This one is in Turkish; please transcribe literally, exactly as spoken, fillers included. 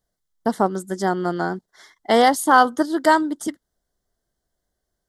kafamızda canlanan. Eğer saldırgan bir tip